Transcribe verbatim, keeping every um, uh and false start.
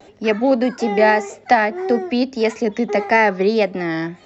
Я буду тебя стать тупит, если ты такая вредная.